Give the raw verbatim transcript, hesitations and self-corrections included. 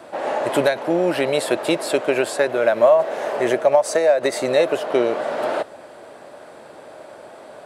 Et tout d'un coup, j'ai mis ce titre, Ce que je sais de la mort, et j'ai commencé à dessiner parce que